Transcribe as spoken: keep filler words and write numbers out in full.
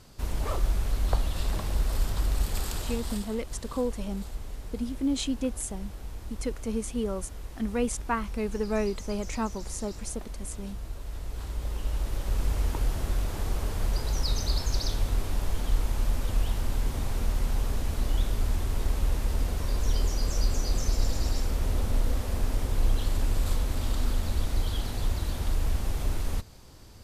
She opened her lips to call to him, but even as she did so, he took to his heels and raced back over the road they had travelled so precipitously.